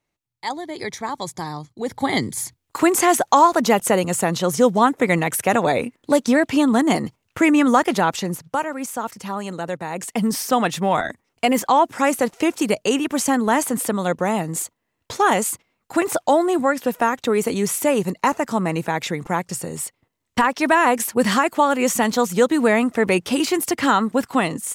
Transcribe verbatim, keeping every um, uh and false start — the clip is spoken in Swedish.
Elevate your travel style with Quince. Quince has all the jet-setting essentials you'll want for your next getaway, like European linen, premium luggage options, buttery soft Italian leather bags, and so much more. And is all priced at fifty to eighty percent less than similar brands. Plus, Quince only works with factories that use safe and ethical manufacturing practices. Pack your bags with high-quality essentials you'll be wearing for vacations to come with Quince.